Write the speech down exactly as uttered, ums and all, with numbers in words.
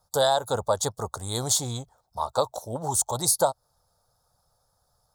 तयार करपाचे प्रक्रियेविशीं म्हाका खूब हुस्को दिसता.